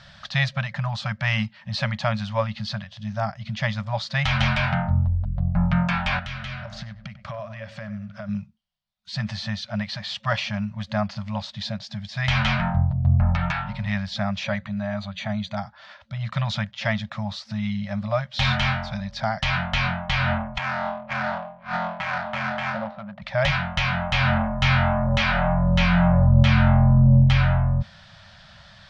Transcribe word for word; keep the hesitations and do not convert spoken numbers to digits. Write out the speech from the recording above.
octaves, but it can also be in semitones as well. You can set it to do that. You can change the velocity. Obviously a big part of the F M um, synthesis and its expression was down to the velocity sensitivity. You can hear the sound shaping there as I change that. But you can also change, of course, the envelopes, so the attack, and also the decay.